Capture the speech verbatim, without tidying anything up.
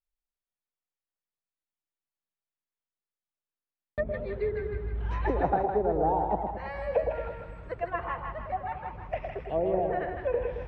Can you do this? I did a lot. Look at my hat. Look at my hat. Oh, yeah.